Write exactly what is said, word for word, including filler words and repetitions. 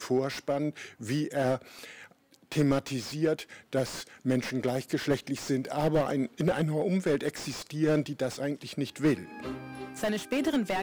Vorspann, wie er thematisiert, dass Menschen gleichgeschlechtlich sind, aber ein, in einer Umwelt existieren, die das eigentlich nicht will. Seine späteren Werke